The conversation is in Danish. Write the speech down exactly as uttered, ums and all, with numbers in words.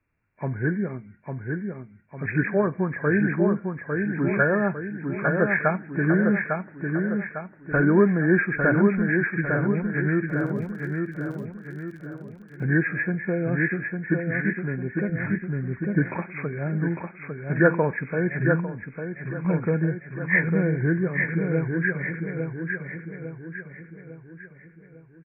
om Helligånden, om Helligånden. Altså vi tror på en træning, vi tror på en træning. Du sagde, du sagde, der skabt det hele, skabt det hele, skabt. Perioden med Jesus, perioden med Jesus, perioden med Jesus, perioden med Jesus, perioden med Jesus. Men Jesus han sagde også, Jesus han sagde også, det er den fitnende, det er godt for jer nu, at jeg går tilbage til, jeg går tilbage til, jeg må gøre det, jeg må gøre det, Helligånden, jeg må gøre det, jeg må gøre det, jeg må gøre det, jeg må gøre det.